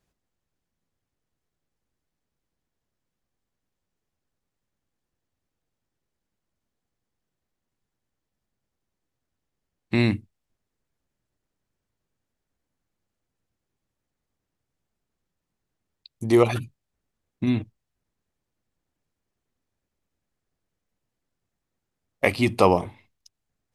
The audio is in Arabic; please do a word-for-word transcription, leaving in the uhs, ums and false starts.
امم. دي واحد. امم. اكيد طبعا.